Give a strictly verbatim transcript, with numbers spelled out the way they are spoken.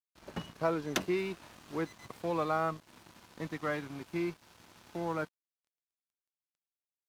intelligent key with a full alarm integrated in the key, four